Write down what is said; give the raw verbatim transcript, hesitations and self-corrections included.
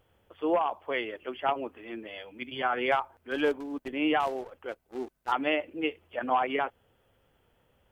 ဆိုအဖွဲ့ရဲ့လှုပ်ရှားမှုသတင်းတွေကိုမီဒီယာတွေကလွယ်လွယ်ကူကူသတင်းရဖို့အတွက်ကိုဒါမဲ့နှစ်ဇန်နဝါရီ